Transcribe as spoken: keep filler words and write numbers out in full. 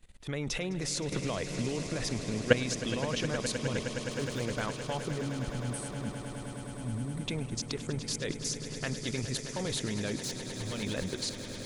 To maintain this sort of life, Lord Blessington raised large amounts of money, totaling about half a million pounds, mortgaging his different estates and giving his promissory notes to money lenders.